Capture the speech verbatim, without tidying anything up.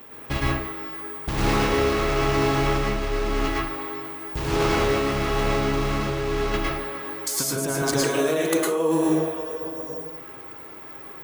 Sometimes gotta let it go.